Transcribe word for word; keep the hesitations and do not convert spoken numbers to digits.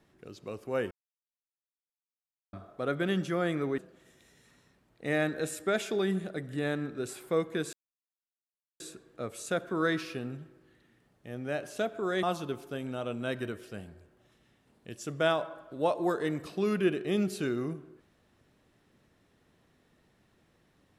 It goes both ways. But I've been enjoying the week, and especially, again, this focus of separation, and that separation is a positive thing, not a negative thing. It's about what we're included into